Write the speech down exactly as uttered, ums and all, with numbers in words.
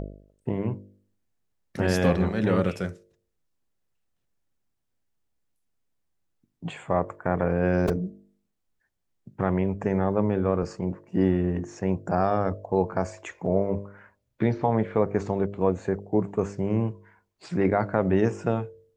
Sim, Aí se é, torna melhor realmente, até. de fato, cara, é, para mim não tem nada melhor assim do que sentar, colocar sitcom, principalmente pela questão do episódio ser curto assim, desligar a cabeça